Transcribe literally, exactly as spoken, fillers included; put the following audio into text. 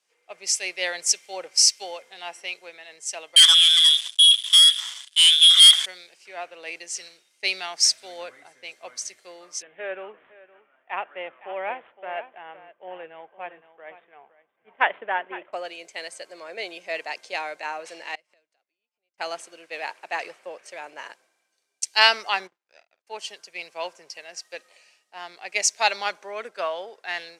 obviously they're in support of sport, and I think women in celebration. From a few other leaders in female sport, I think obstacles and hurdles out there for us, but um, all in all quite inspirational. You touched about the equality in tennis at the moment, and you heard about Kiara Bowers and the A F L W. Can you tell us a little bit about, about your thoughts around that? Um, I'm fortunate to be involved in tennis, but um, I guess part of my broader goal and